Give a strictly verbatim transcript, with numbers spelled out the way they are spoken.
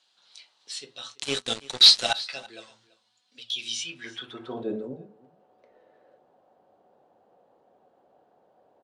c'est partir d'un constat accablant, mais qui est visible tout autour de nous.